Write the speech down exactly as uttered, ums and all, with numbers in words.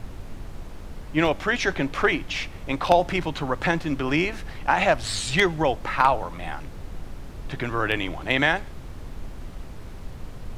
You know, a preacher can preach and call people to repent and believe. I have zero power, man, to convert anyone. Amen?